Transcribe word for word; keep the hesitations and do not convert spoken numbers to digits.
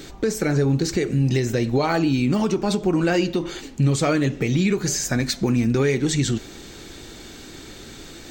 pues transeúntes que les da igual y no, yo paso por un ladito, no saben el peligro que se están exponiendo ellos y sus